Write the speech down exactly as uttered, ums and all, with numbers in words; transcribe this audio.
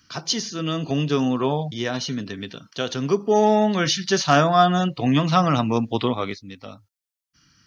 같이 쓰는 공정으로 이해하시면 됩니다. 자, 전극봉을 실제 사용하는 동영상을 한번 보도록 하겠습니다.